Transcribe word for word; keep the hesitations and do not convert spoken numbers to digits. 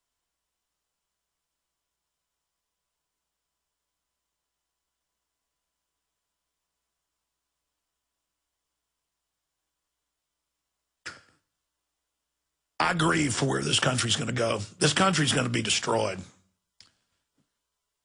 I grieve for where this country's going to go. This country's going to be destroyed.